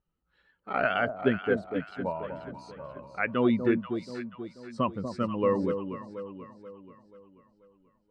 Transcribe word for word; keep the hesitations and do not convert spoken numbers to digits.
I, I think that speaks volumes. I know he did something similar with